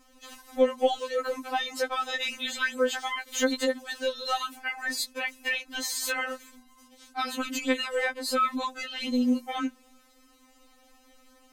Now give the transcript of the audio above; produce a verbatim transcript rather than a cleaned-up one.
For all your complaints about the English language are treated with the love and respect they deserve. As we do in every episode, we'll be leaning on